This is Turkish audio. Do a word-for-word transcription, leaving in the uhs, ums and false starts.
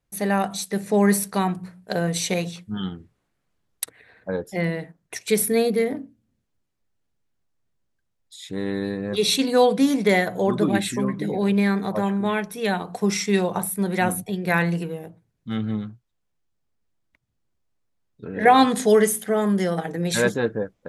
Mesela işte Forrest Gump e, şey Hmm, evet. e, Türkçesi neydi? Şey, Yeşil Yol değil de bu orada bu Yeşil Yol başrolde değil ya. oynayan adam Başka. vardı ya, koşuyor aslında, biraz Hmm. engelli gibi. Hı hı. Ee, Run Forrest Run diyorlardı, meşhur. evet evet evet.